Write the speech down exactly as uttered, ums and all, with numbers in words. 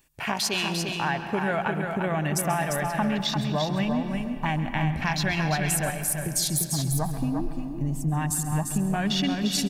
patting. I'd put her, I would put her on her side or her tummy if she's rolling, and, and pat her in a way so it's, it's she's kind of rocking in this nice rocking motion. If she